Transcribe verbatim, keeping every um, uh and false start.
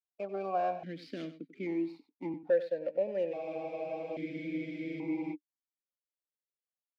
Irulan herself appears in person only.